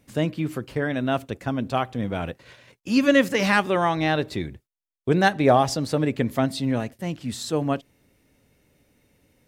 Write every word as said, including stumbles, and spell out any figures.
Thank you for caring enough to come and talk to me about it. Even if they have the wrong attitude. Wouldn't that be awesome? Somebody confronts you and you're like, thank you so much.